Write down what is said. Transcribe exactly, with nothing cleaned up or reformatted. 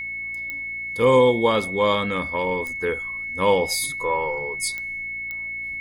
Thor was one of the Norse gods.